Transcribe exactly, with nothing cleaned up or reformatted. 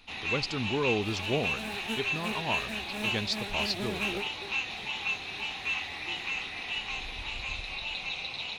the Western world is warned, if not armed, against the possibility of it.